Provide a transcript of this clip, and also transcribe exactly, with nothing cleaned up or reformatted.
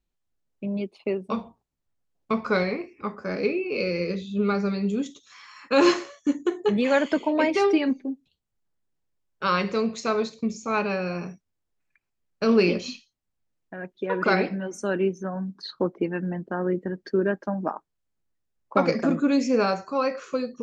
em minha defesa. O- ok, ok, é mais ou menos justo. E agora estou com mais Então, tempo. ah, então gostavas de começar a, a ler. Sim, estava aqui a Ok, abrir os meus horizontes relativamente à literatura, então vá, ok, por conta-me. curiosidade, qual é que foi o